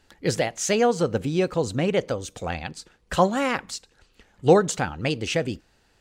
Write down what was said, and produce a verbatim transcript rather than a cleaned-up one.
is that sales of the vehicles made at those plants collapsed. Lordstown made the Chevy